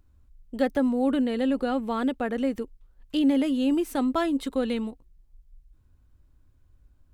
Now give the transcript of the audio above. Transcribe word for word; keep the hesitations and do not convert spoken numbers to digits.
గత మూడు నెలలుగా వాన పడలేదు. ఈ నెల ఏమీ సంపాయించుకోలేము.